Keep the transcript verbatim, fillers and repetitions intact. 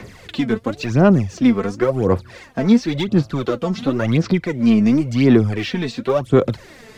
Киберпартизаны, сливы разговоров, они свидетельствуют о том, что на несколько дней, на неделю решили ситуацию от